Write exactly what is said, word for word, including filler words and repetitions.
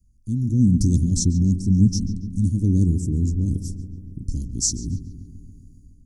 I'm going to the house of Mark the merchant, and have a letter for his wife, replied Vasily.